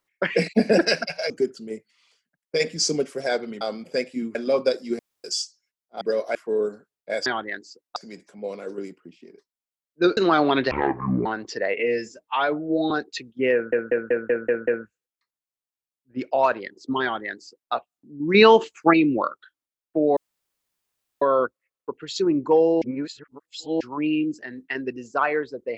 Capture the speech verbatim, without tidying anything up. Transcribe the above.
Good to me. Thank you so much for having me. Um, thank you. I love that you have this, uh, bro. I for asking audience asking me to come on. I really appreciate it. The reason why I wanted to have you on today is I want to give, give, give, give, give, give the audience, my audience, a real framework for for, for pursuing goals, dreams, and and the desires that they